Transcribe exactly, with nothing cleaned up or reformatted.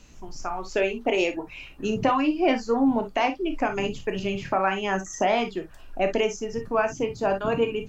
função ao seu emprego. Então, em resumo, tecnicamente, para a gente falar em assédio, é preciso que o assediador ele